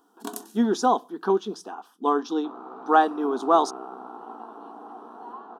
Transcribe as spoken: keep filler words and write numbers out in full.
You yourself, your coaching staff, largely brand new as well.